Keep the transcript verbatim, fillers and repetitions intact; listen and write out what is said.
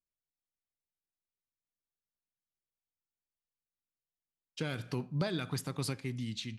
Certo, bella questa cosa che dici,